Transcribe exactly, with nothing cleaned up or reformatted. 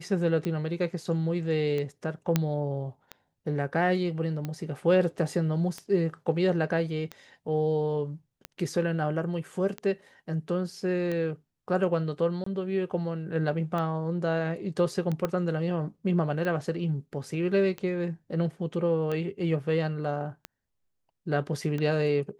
de Latinoamérica que son muy de estar como en la calle, poniendo música fuerte, haciendo mus- eh, comida en la calle, o que suelen hablar muy fuerte. Entonces, claro, cuando todo el mundo vive como en, en la misma onda y todos se comportan de la misma, misma manera, va a ser imposible de que en un futuro e- ellos vean la, la posibilidad de